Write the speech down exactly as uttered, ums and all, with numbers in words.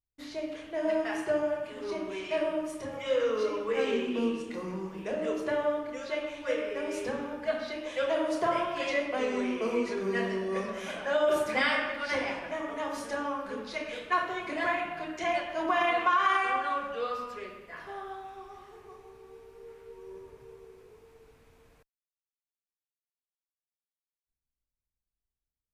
Shake, no, stop, shake, no, stop, no way, no stop, no stop, shake, no stop, shake, no stop, shake, my elbows go. No stop, shake, no, no stop, shake, nothing can break or take away my. No, go straight down.